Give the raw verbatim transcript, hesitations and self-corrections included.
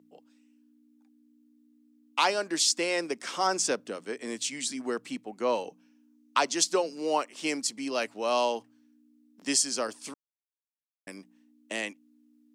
I understand the concept of it, and it's usually where people go. I just don't want him to be like, well, this is our three, and, and